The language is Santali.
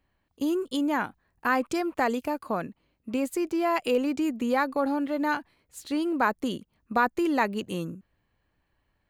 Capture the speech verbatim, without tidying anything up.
ᱤᱧ ᱤᱧᱟᱜ ᱟᱭᱴᱮᱢ ᱛᱟᱹᱞᱤᱠᱟ ᱠᱷᱚᱱ ᱰᱮᱥᱤᱰᱤᱭᱟ ᱮᱞ ᱤ ᱰᱤ ᱫᱤᱭᱟ ᱜᱚᱲᱦᱚᱱ ᱨᱮᱱᱟᱜ ᱥᱴᱨᱤᱝ ᱵᱟᱹᱛᱤ ᱵᱟᱹᱛᱤᱞ ᱞᱟᱹᱜᱤᱫ ᱤᱧ ᱾